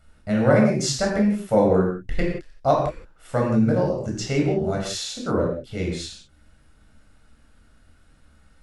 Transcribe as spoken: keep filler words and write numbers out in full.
and Rankin, stepping forward, picked up from the middle of the table my cigarette case.